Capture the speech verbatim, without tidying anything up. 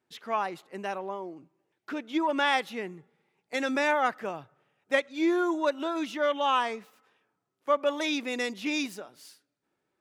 Christ and that alone. Could you imagine in America that you would lose your life for believing in Jesus?